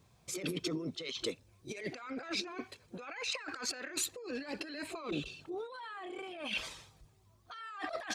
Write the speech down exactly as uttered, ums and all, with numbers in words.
Serviciu muncește. El te-a angajat doar așa, ca să răspunzi la telefon. Oare? A, tot